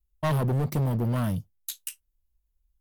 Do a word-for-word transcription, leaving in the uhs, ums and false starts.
ọ bụ nwoke ma ọ bụ nwaanyị.